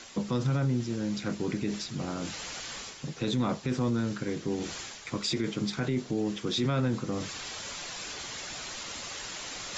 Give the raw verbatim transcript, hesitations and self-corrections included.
어떤 사람인지는 잘 모르겠지만 대중 앞에서는 그래도 격식을 좀 차리고 조심하는 그런